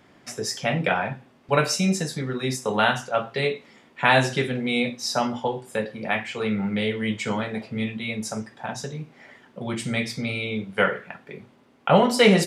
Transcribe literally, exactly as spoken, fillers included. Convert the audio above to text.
This Ken guy. What I've seen since we released the last update has given me some hope that he actually may rejoin the community in some capacity, which makes me very happy. I won't say his